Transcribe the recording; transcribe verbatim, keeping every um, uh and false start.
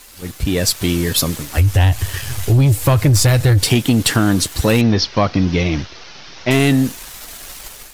like P S P or something like that. We fucking sat there taking turns playing this fucking game. And